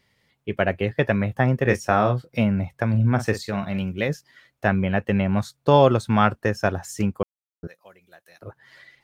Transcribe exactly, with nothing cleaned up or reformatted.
Y para aquellos que también están interesados en esta misma sesión en inglés, también la tenemos todos los martes a las cinco de hora Inglaterra.